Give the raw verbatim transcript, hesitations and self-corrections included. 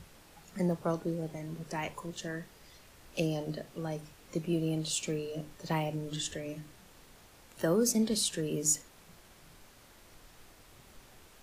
in the world we live in with diet culture and like the beauty industry, the diet industry, those industries